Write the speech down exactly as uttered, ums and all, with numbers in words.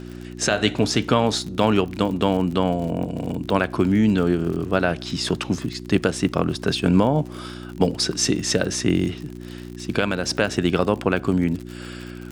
Ça a des conséquences dans, dans, dans, dans, dans la commune euh, voilà, qui se retrouve dépassée par le stationnement. Bon, c'est, c'est, assez, c'est quand même un aspect assez dégradant pour la commune.